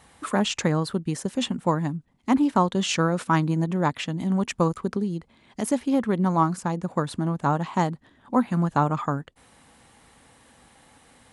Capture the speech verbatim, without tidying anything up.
Fresh trails would be sufficient for him, and he felt as sure of finding the direction in which both would lead as if he had ridden alongside the horseman without a head or him without a heart.